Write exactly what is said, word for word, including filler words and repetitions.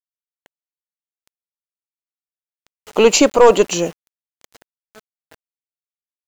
включи продиджи